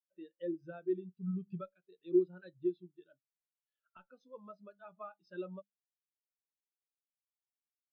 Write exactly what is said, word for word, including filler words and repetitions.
Elzaabeliin tulluutti baqate yeroo isaan ajjeesuuf jedhan. Akkasuma ammas macaafaa isa lamma